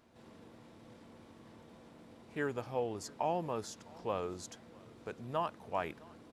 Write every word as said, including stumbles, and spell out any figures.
Here the hole is almost closed, but not quite.